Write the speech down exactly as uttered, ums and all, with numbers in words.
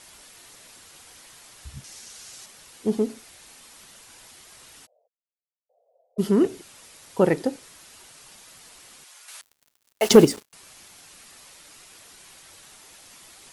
Ujú. Ujú. Correcto. El chorizo.